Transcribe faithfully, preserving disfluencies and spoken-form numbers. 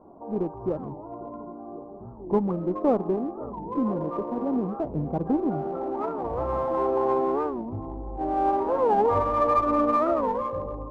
direcciones, como en desorden y no necesariamente en cardúmenes.